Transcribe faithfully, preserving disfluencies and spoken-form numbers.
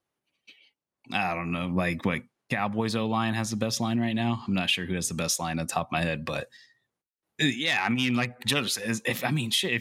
I don't know, like what Cowboys O-line has the best line right now. I'm not sure who has the best line on top of my head, but yeah, I mean, like Joe says, if I mean, shit,